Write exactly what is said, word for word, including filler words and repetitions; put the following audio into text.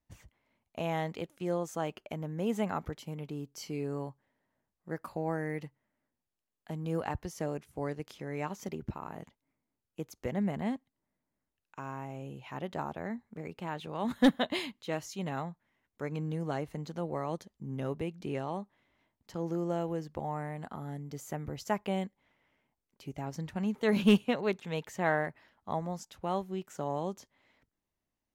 And it feels like an amazing opportunity to record a new episode for the Curiosity Pod. It's been a minute. I had a daughter, very casual, just, you know, bringing new life into the world. No big deal. Tallulah was born on December second, two thousand twenty-three, which makes her almost twelve weeks old.